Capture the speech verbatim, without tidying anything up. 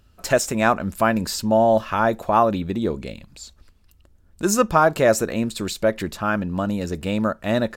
testing out and finding small, high-quality video games. This is a podcast that aims to respect your time and money as a gamer and a